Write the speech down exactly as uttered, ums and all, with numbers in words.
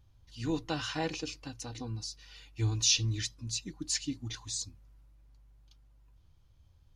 Юутай хайрлалтай залуу нас юунд шинэ ертөнцийг үзэхийг үл хүснэ.